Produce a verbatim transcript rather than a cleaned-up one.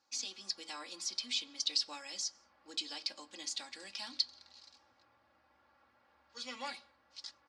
Savings with our institution, Mister Suarez. Would you like to open a starter account? Where's my money?